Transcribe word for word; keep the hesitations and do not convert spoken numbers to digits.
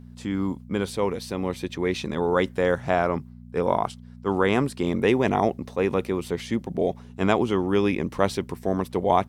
to Minnesota, similar situation. They were right there, had them, they lost. The Rams game, they went out and played like it was their Super Bowl, and that was a really impressive performance to watch.